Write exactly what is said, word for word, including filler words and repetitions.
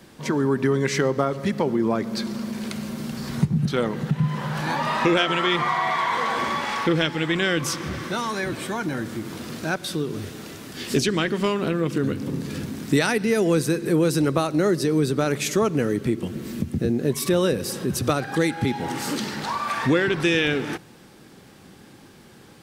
We were doing a show about people we liked. So, who happened to be, who happened to be nerds? No, they were extraordinary people. Absolutely. Is your microphone? I don't know if you're... The idea was that it wasn't about nerds, it was about extraordinary people. And it still is. It's about great people. Where did the...